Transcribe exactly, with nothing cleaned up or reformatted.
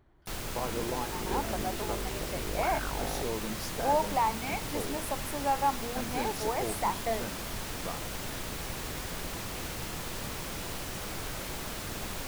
by the light pता तो नहीं चाहिए। वो प्लैनेट जिसमें सबसे ज़्यादा मून है वो है सैटर्न।